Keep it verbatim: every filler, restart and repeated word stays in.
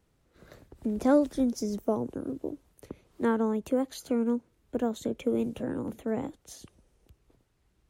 Intelligence is vulnerable, not only to external, but also to internal threats.